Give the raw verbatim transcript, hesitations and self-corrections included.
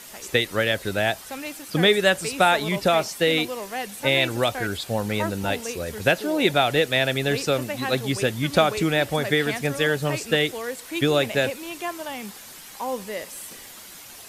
State right after that. So maybe that's a spot, Utah State and Rutgers for me in the night slate. But that's really about it, man. I mean, there's some, like you said, Utah two and a half point favorites against Arizona State. Feel like that. All this.